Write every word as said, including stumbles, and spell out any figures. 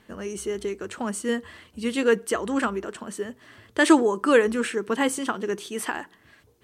了一些这个创新，以及这个角度上比较创新。但是我个人就是不太欣赏这个题材，